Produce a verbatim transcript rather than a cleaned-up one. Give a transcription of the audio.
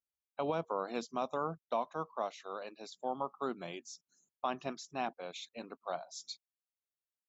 However, his mother, Doctor Crusher, and his former crewmates find him snappish and depressed.